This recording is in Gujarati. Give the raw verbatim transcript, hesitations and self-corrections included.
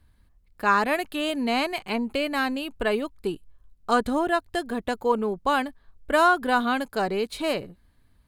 કારણ કે નેન્એન્ટેનાની પ્રયુક્તિ, અધોરક્ત ઘટકોનું પણ પ્રગ્રહણ કરે છે.